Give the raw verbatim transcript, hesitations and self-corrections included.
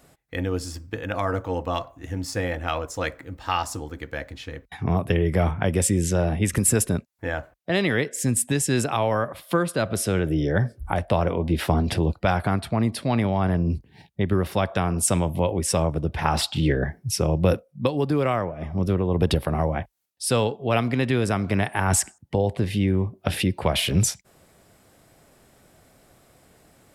And it was an article about him saying how it's like impossible to get back in shape. Well, there you go. I guess he's uh, he's consistent. Yeah. At any rate, since this is our first episode of the year, I thought it would be fun to look back on twenty twenty-one and maybe reflect on some of what we saw over the past year. So, but but we'll do it our way. We'll do it a little bit different our way. So what I'm going to do is I'm going to ask both of you a few questions.